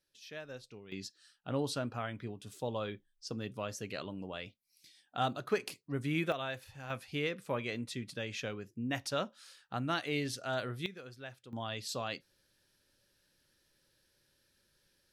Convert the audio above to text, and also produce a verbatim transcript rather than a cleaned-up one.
share their stories, and also empowering people to follow some of the advice they get along the way. Um, a quick review that I have here before I get into today's show with Netta, and that is a review that was left on my site.